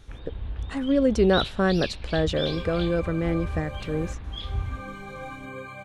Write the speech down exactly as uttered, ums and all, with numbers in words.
I really do not find much pleasure in going over manufactories.